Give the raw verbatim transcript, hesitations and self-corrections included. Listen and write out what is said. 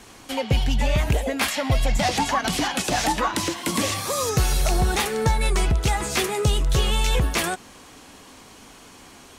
오랜만에 느껴지는 이 기분